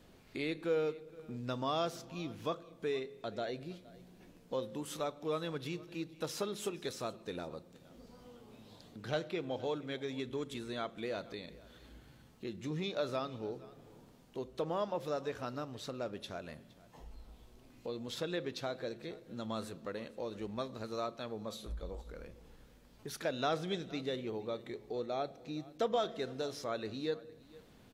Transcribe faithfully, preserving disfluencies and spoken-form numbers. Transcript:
एक नमाज की वक्त पे अदायगी और दूसरा कुरान मजीद की तसलसल के साथ तिलावत। घर के माहौल में अगर ये दो चीज़ें आप ले आते हैं कि जो ही अजान हो तो तमाम अफराद खाना मुसल्ला बिछा लें और मुसल्ले बिछा करके नमाज़ें पढ़ें और जो मर्द हजरात हैं वो मस्जिद का रुख करें। इसका लाजमी नतीजा ये होगा कि औलाद की तबा के अंदर सालिहियत